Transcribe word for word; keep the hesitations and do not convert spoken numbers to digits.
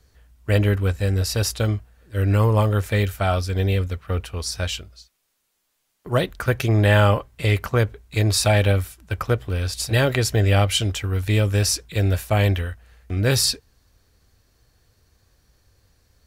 rendered within the system. There are no longer fade files in any of the Pro Tools sessions. Right-clicking now a clip inside of the clip list now gives me the option to reveal this in the Finder. And this